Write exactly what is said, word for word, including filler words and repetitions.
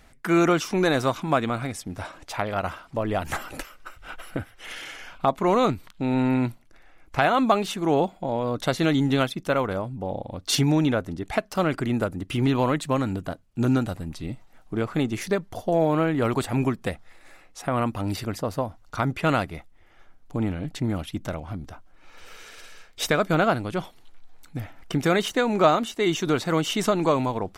댓글을 흉내내서 한마디만 하겠습니다. 잘 가라. 멀리 안 나간다. 앞으로는 음, 다양한 방식으로 어, 자신을 인증할 수 있다라고 그래요. 뭐 지문이라든지 패턴을 그린다든지 비밀번호를 집어넣는다, 넣는다든지 우리가 흔히 이제 휴대폰을 열고 잠글 때 사용하는 방식을 써서 간편하게 본인을 증명할 수 있다라고 합니다. 시대가 변해가는 거죠. 네, 김태원의 시대음감, 시대 이슈들 새로운 시선과 음악으로